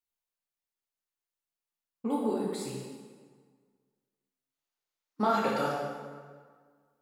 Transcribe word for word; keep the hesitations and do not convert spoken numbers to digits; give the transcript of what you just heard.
Luku yksi. Mahdoton.